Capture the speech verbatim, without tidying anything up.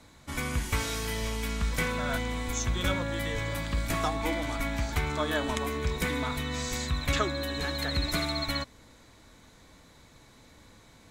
是对那么比的当工嘛，到夜晚嘛，对嘛，跳舞的人改。